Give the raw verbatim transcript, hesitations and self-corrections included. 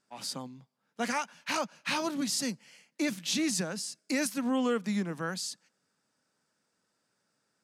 awesome. Like how, how, how would we sing? If Jesus is the ruler of the universe,